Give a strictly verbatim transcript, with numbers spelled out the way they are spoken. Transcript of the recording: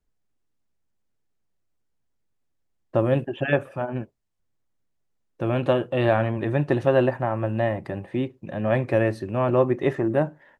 طب انت شايف طب انت يعني من الايفنت اللي فات اللي احنا عملناه كان فيه نوعين كراسي، النوع اللي هو بيتقفل ده